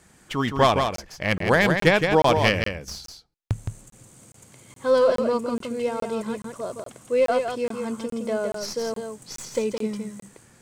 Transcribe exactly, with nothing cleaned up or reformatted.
Tree Products, and Ramcat Broadheads. Hello and welcome to Reality Hunt Club. We're up here hunting doves, so stay tuned.